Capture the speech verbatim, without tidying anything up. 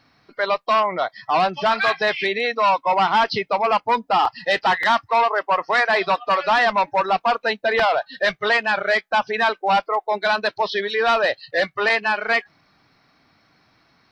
pelotón, avanzando definido. Kobayashi tomó la punta, Etagap corre por fuera y doctor Diamond por la parte interior, en plena recta final, cuatro con grandes posibilidades, en plena recta.